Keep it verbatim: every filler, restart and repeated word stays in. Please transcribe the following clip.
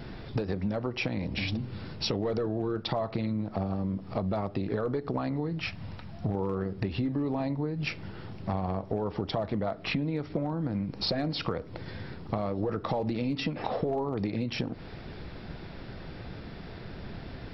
that have never changed. Mm-hmm. So whether we're talking um, about the Arabic language or the Hebrew language, uh, or if we're talking about cuneiform and Sanskrit, uh, what are called the ancient core or the ancient